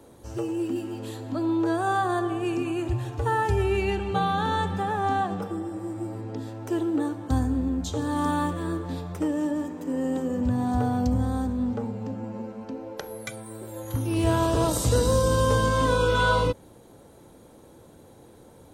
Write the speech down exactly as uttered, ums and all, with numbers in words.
Mengalir air mataku karena pancaran ketenanganmu, ya Rasul.